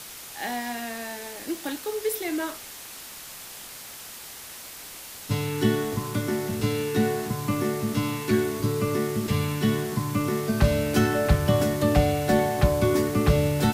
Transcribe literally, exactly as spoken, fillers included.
آه نقول لكم بسلامه.